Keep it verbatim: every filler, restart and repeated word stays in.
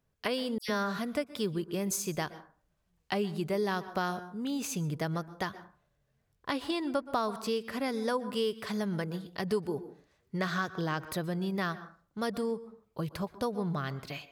ꯑꯩꯅ ꯍꯟꯗꯛꯀꯤ ꯋꯤꯛꯑꯦꯟꯁꯤꯗ ꯑꯩꯒꯤꯗ ꯂꯥꯛꯄ ꯃꯤꯁꯤꯡꯒꯤꯗꯃꯛꯇ ꯑꯍꯦꯟꯕ ꯄꯥꯎ-ꯆꯦ ꯈꯔ ꯂꯧꯒꯦ ꯈꯜꯂꯝꯕꯅꯤ ꯑꯗꯨꯕꯨ ꯅꯍꯥꯛ ꯂꯥꯛꯇ꯭ꯔꯕꯅꯤꯅ ꯃꯗꯨ ꯑꯣꯏꯊꯣꯛꯇꯧꯕ ꯃꯥꯟꯗ꯭ꯔꯦ꯫